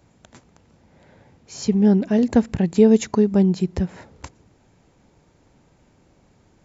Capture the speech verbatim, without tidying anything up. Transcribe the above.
семен альтов про девочку и бандитов